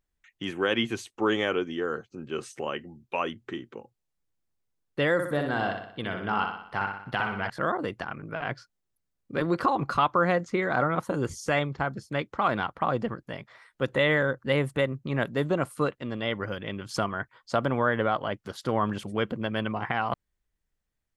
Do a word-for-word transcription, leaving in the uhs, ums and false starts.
He's ready to spring out of the earth and just like bite people. There have been, uh, you know, not di- Diamondbacks, or are they Diamondbacks? We call them copperheads here. I don't know if they're the same type of snake. Probably not. Probably a different thing. But they're they've been, you know, they've been afoot in the neighborhood end of summer. So I've been worried about like the storm just whipping them into my house.